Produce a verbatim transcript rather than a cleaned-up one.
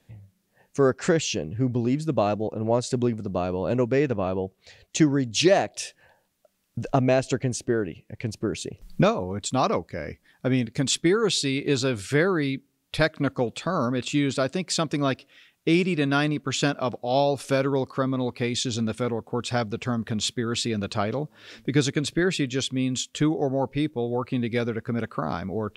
for a Christian who believes the Bible and wants to believe the Bible and obey the Bible to reject a master conspiracy, a conspiracy? No, it's not okay. I mean, conspiracy is a very technical term. It's used, I think, something like eighty to ninety percent of all federal criminal cases in the federal courts have the term conspiracy in the title, because a conspiracy just means two or more people working together to commit a crime, or